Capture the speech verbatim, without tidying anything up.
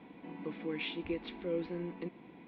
before she gets frozen in